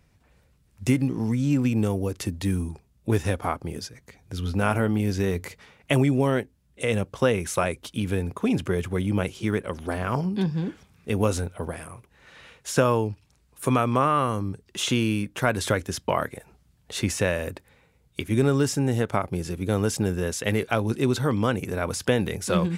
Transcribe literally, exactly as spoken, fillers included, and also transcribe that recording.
didn't really know what to do with hip-hop music. This was not her music, and we weren't in a place like even Queensbridge where you might hear it around. Mm-hmm. It wasn't around. So for my mom, she tried to strike this bargain. She said, if you're going to listen to hip-hop music, if you're going to listen to this, and it, I was, it was her money that I was spending. So mm-hmm.